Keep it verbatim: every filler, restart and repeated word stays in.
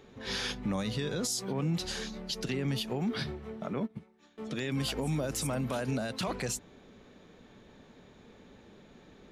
neu hier ist. Und ich drehe mich um. Hallo? Drehe mich um äh, zu meinen beiden äh, Talkgästen.